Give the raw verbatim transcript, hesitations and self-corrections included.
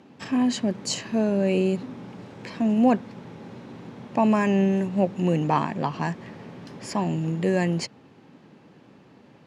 ค่าชดเชยทั้งหมดประมาณ หกหมื่น บาทเหรอคะสองเดือน